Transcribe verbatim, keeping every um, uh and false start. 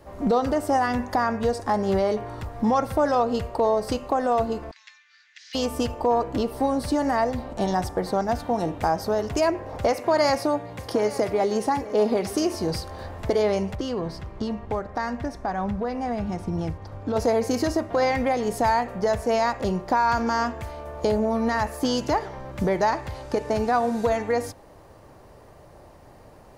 donde se dan cambios a nivel morfológico, psicológico, físico y funcional en las personas con el paso del tiempo. Es por eso que se realizan ejercicios preventivos importantes para un buen envejecimiento. Los ejercicios se pueden realizar ya sea en cama, en una silla, ¿verdad?, que tenga un buen respaldo